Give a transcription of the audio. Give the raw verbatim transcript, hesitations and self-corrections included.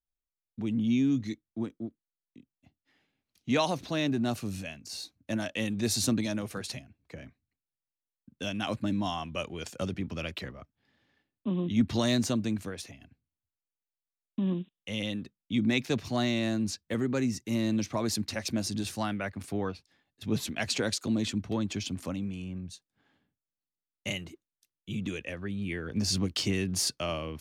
when you when, y'all have planned enough events, and I, and this is something I know firsthand. Okay, uh, not with my mom, but with other people that I care about. Mm-hmm. You plan something firsthand, mm-hmm. and you make the plans. Everybody's in. There's probably some text messages flying back and forth with some extra exclamation points or some funny memes, and you do it every year. And this is what kids of